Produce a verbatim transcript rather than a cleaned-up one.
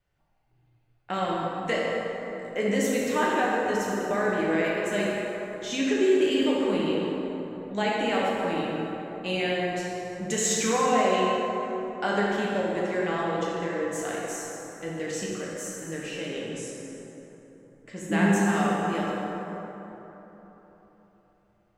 Um, that, and this, we've talked about this with Barbie, right? It's like, you could be the evil queen, like the elf queen, and destroy other people with your knowledge and their insights, and their secrets, and their shames. Because that's how the elf